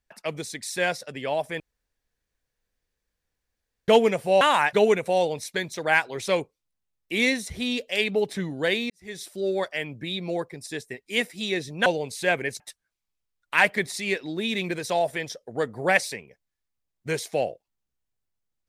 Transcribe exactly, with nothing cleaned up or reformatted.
of the success of the offense going to fall, not going to fall on Spencer Rattler. So is he able to raise his floor and be more consistent? If he is not on seven, it's I could see it leading to this offense regressing this fall.